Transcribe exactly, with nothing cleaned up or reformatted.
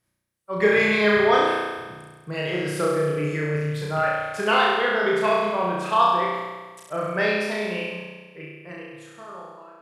Well, good evening, everyone. Man, it is so good to be here with you tonight. Tonight, we're going to be talking on the topic of maintaining a, an eternal life.